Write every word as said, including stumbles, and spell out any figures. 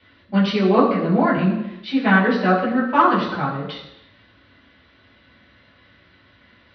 When she awoke in the morning, she found herself in her father's cottage.